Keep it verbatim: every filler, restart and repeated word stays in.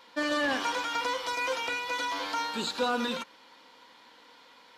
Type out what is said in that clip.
Песками